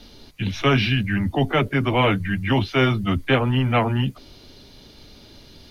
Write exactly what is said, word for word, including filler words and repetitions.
Il s'agit d'une cocathédrale du diocèse de Terni-Narni.